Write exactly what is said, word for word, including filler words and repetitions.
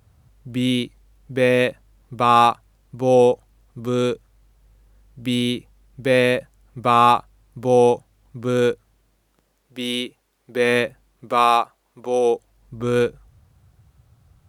비, 배, 바, 보, 브, 비, 배, 바, 보, 브, 비, 배, 바, 보, 브